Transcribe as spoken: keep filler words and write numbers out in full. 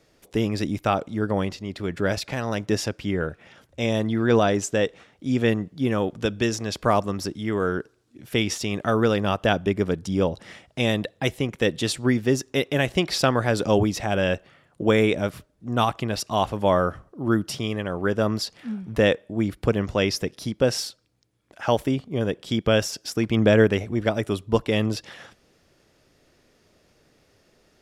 things that you thought you're going to need to address kind of like disappear. And you realize that even, you know, the business problems that you were facing are really not that big of a deal. And I think that just revisit, and I think summer has always had a way of knocking us off of our routine and our rhythms mm. that we've put in place that keep us healthy, you know, that keep us sleeping better. They, we've got like those bookends